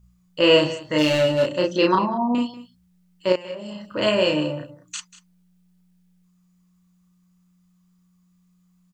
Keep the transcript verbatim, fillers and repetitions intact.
Este, el clima hoy es, eh,